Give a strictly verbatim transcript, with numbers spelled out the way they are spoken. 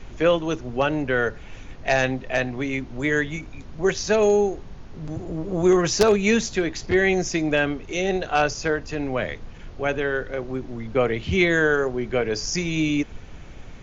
filled with wonder, and and we we're we're so we were so used to experiencing them in a certain way. Whether we, we go to hear, we go to see.